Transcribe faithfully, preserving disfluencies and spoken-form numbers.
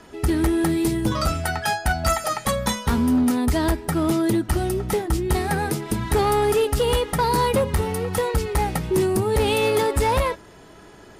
అమ్మగా కోరుకుంటున్నా కోరికే పాడుకుంటున్నా నూరేళ్ళు జర